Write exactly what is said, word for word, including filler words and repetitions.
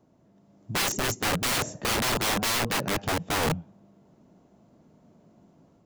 This is the best gado-gado that I can find.